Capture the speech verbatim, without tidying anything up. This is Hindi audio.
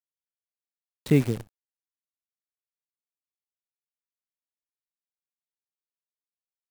ठीक है।